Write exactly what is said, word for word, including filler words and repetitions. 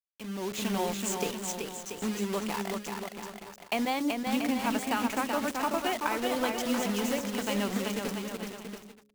emotional state when you look at it. And then, and then you can have a soundtrack over top of it. I really like to use music because I know music